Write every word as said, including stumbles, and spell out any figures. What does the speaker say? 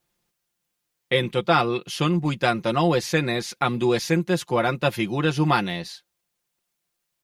En total, són vuitanta-nou escenes amb dues-centes quaranta figures humanes.